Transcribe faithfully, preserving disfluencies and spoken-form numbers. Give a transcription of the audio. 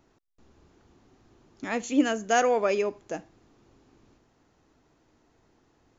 афина здорово епта